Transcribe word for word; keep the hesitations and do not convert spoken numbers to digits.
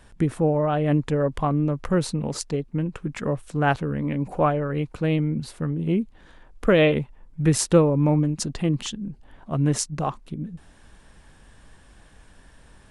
before I enter upon the personal statement which your flattering inquiry claims for me, pray bestow a moment's attention on this document.